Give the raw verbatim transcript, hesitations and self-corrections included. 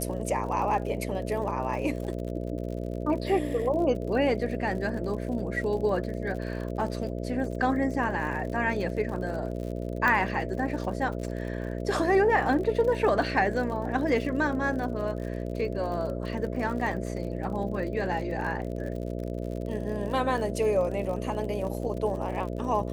从假娃娃变成了真娃娃一样。啊，确实，我也我也就是感觉很多父母说过，就是啊，从其实刚生下来，当然也非常的爱孩子，但是好像就好像有点，嗯，这真的是我的孩子吗？然后也是慢慢的和这个孩子培养感情，然后会越来越爱。对，嗯嗯，慢慢的就有那种他能跟你互动了，然后